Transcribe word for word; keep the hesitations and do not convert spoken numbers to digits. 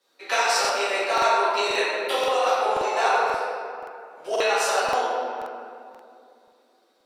casa, tiene carro, tiene toda la comodidad, buena salud.